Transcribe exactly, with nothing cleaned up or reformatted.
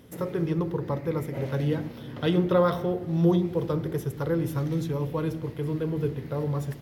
está atendiendo por parte de la Secretaría. Hay un trabajo muy importante que se está realizando en Ciudad Juárez porque es donde hemos detectado más